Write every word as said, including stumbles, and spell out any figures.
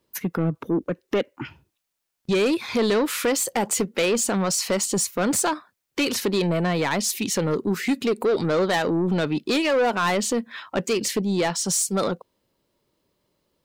skal gøre brug af den. Yay, HelloFresh er tilbage som vores faste sponsor. Dels fordi Nanna og jeg spiser noget uhyggeligt god mad hver uge, når vi ikke er ude at rejse, og dels fordi jeg er så smadret